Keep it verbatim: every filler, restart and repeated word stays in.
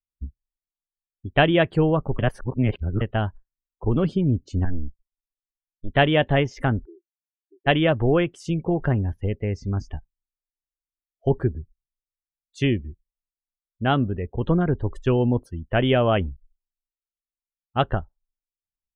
イタリア共和国から出撃が生れたこの日にちなみ、イタリア大使館とイタリア貿易振興会が制定しました。北部、中部、南部で異なる特徴を持つイタリアワイン。赤、